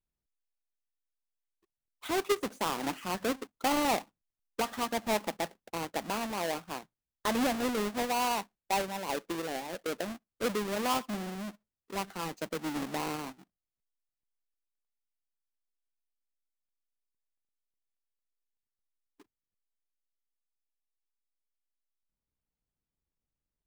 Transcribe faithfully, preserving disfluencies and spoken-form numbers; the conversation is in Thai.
เท่าที่ศึกษานะคะ ก็ ก็ราคาพอ ๆ กับ ป อ่า กับบ้านเราอะค่ะ อันนี้ยังไม่รู้ เพราะว่าไปมาหลายปีแล้ว เดี๋ยวต้องไปดูว่ารอบนี้ราคาจะเป็นยังไงบ้าง